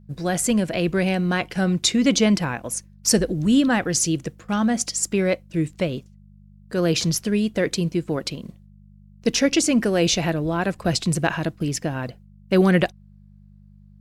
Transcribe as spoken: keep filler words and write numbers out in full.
blessing of Abraham might come to the Gentiles, so that we might receive the promised Spirit through faith. Galatians three, thirteen through fourteen. The churches in Galatia had a lot of questions about how to please God. They wanted to